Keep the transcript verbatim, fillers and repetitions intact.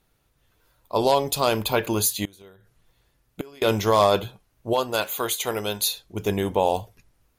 A long-time Titleist user, Billy Andrade won that first tournament with the new ball.